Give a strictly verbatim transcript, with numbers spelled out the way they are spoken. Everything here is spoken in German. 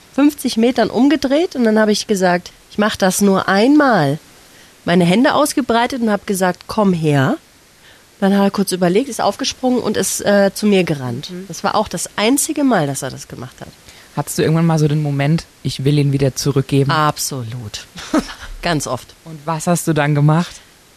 fünfzig Metern umgedreht und dann habe ich gesagt, ich mache das nur einmal. Meine Hände ausgebreitet und habe gesagt, komm her. Dann hat er kurz überlegt, ist aufgesprungen und ist äh, zu mir gerannt. Mhm. Das war auch das einzige Mal, dass er das gemacht hat. Hattest du irgendwann mal so den Moment, ich will ihn wieder zurückgeben? Absolut. Ganz oft. Und was hast du dann gemacht?